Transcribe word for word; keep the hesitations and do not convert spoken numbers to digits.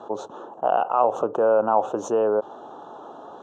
uh, AlphaGo and AlphaZero.